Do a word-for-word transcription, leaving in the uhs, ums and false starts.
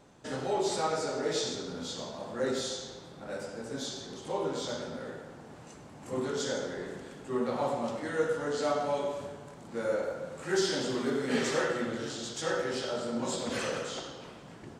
The whole status of racism in Islam, of race and ethnicity, was totally secondary. Totally secondary. During the Ottoman period, for example, the Christians who were living in Turkey were just as Turkish as the Muslim Turks.